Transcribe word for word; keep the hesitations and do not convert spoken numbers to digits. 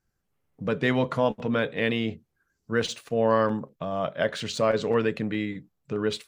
but they will complement any wrist forearm uh, exercise, or they can be the wrist